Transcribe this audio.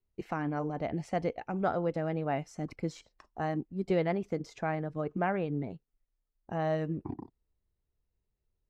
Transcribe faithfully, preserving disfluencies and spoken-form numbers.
fine, I'll let it. And I said, I'm not a widow anyway. I said, because um, you're doing anything to try and avoid marrying me. Um,